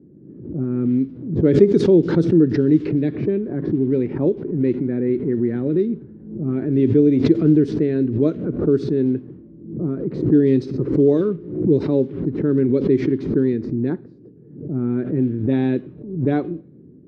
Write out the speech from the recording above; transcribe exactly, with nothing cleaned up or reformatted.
Um, so I think this whole customer journey connection actually will really help in making that a, a reality, uh, and the ability to understand what a person uh, experienced before will help determine what they should experience next, uh, and that that